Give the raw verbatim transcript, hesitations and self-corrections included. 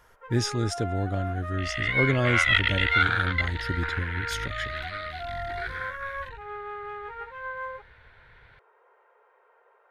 This list of Oregon rivers is organized alphabetically and by tributary structure.